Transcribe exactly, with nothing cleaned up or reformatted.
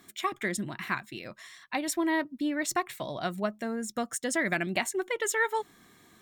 chapters and what have you. I just want to be respectful of what those books deserve. And I'm guessing that they deserve a